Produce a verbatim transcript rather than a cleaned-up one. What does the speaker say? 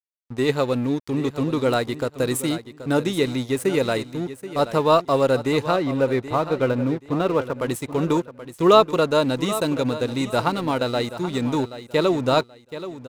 ದೇಹವನ್ನು ತುಂಡು ತುಂಡುಗಳಾಗಿ ಕತ್ತರಿಸಿ ನದಿಯಲ್ಲಿ ಎಸೆಯಲಾಯಿತು ಅಥವಾ ಅವರ ದೇಹ ಇಲ್ಲವೇ ಭಾಗಗಳನ್ನು ಪುನರ್ವಶಪಡಿಸಿಕೊಂಡು ತುಳಾಪುರದ ನದೀ ಸಂಗಮದಲ್ಲಿ ದಹನ ಮಾಡಲಾಯಿತು ಎಂದು ಕೆಲವು ದಾ ಕೆಲವು